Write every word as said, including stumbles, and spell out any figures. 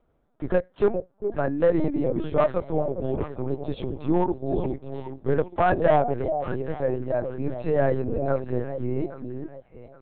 തികച്ചും നല്ല രീതിയിൽ വിശ്വാസത്തോടു കൂടി കുളിച്ച് ശുചിയോടുകൂടി വെളുപ്പാൻ രാവിലെ ചെയ്തു കഴിഞ്ഞാൽ തീർച്ചയായും നിങ്ങൾക്ക് ഈ